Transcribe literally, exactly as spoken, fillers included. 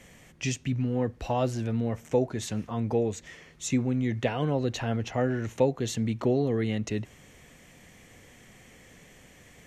just be more positive and more focused on, on goals. See, when you're down all the time, it's harder to focus and be goal-oriented.